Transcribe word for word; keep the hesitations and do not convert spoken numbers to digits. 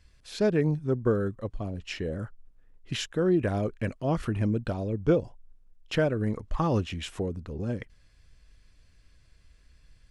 Setting the Berg upon a chair, he scurried out and offered him a dollar bill, chattering apologies for the delay.